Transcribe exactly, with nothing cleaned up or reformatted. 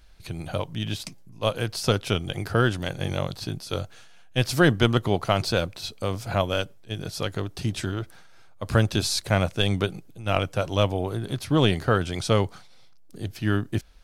can help. You just, it's such an encouragement. You know, it's, it's a, it's a very biblical concept of how that, it's like a teacher apprentice kind of thing, but not at that level. It, it's really encouraging. So if you're, if